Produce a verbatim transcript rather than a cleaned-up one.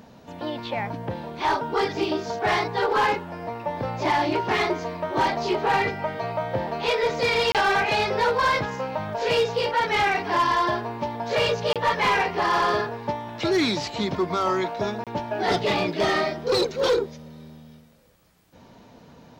Future. Help Woodsy spread the word. Tell your friends what you've heard. In the city or in the woods, trees keep America. Trees keep America. Please keep America looking good. Woot woot.